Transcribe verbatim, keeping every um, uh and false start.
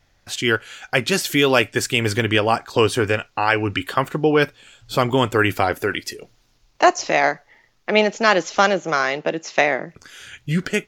last year. I just feel like this game is going to be a lot closer than I would be comfortable with. So I'm going thirty-five thirty-two. That's fair. I mean, it's not as fun as mine, but it's fair. You picked